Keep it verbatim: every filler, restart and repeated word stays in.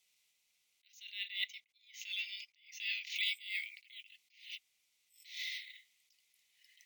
Alltså det är typ is eller någonting så jag flyger ju omkull.